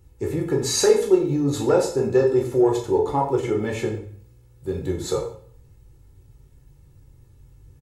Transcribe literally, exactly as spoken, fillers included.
If you can safely use less than deadly force to accomplish your mission, then do so.